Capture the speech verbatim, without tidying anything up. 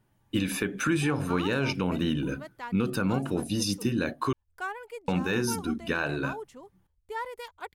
Il fait plusieurs voyages dans l'île, notamment pour visiter la colonie hollandaise de Galles.